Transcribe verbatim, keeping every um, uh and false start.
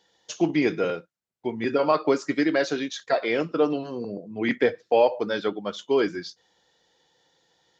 Comida. Comida é uma coisa que vira e mexe, a gente entra num, no hiperfoco, né, de algumas coisas.